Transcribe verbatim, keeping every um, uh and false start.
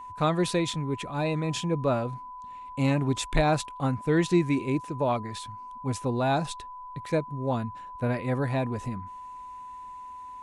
conversation which I mentioned above and which passed on Thursday the eighth of August was the last, except one, that I ever had with him.